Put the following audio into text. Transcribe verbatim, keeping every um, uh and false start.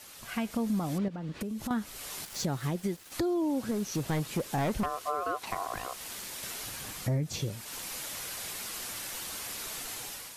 hai câu mẫu là bằng tiếng Hoa。小孩子都很喜欢去儿童，而且